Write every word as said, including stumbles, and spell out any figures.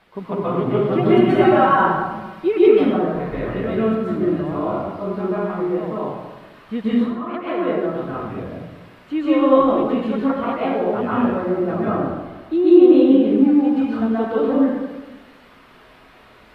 제가 이렇게 말했어요. 이런 측면에서 성장하게 돼서 지금 다 빼고 지금 우리 기술 다 빼고 나는 뭐냐면 이미 육육이 지나도